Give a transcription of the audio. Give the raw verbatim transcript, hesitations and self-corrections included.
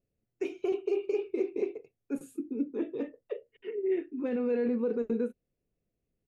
Bueno, pero lo importante es